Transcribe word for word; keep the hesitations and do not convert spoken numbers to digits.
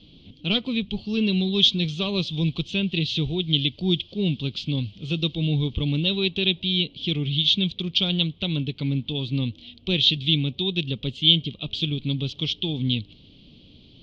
Ракові пухлини молочних залоз в онкоцентрі сьогодні лікують комплексно за допомогою променевої терапії, хірургічним втручанням та медикаментозно. Перші дві методи для пацієнтів абсолютно безкоштовні.